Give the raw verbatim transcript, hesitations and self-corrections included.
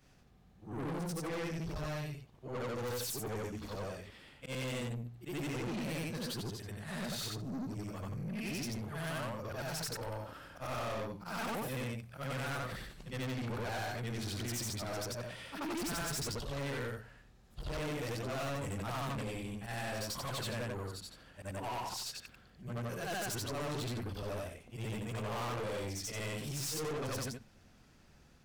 ruins the way we play, or lifts the way we play. And it really this was an absolutely amazing round of basketball. Um, I don't think, I mean, I don't, and maybe go back, maybe this is recent times, how many times does a player play as well and dominating as Thomas Edwards and then lost? You know, that's as well as you can play in, in a lot of ways, and he still wasn't